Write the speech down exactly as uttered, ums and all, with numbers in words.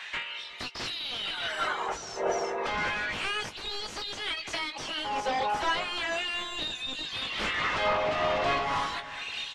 He's on fire.